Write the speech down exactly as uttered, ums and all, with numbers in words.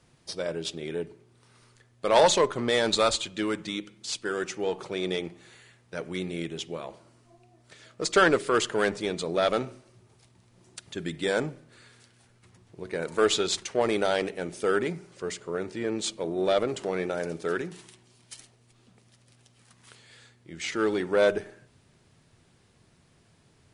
that is needed, but also commands us to do a deep spiritual cleaning that we need as well. Let's turn to First Corinthians eleven to begin. Look at verses twenty-nine and thirty. First Corinthians eleven, twenty-nine and thirty. You've surely read